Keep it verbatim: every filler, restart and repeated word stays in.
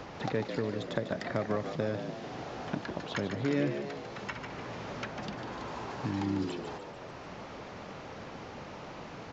to go through, we'll just take that cover off there. That pops over here. And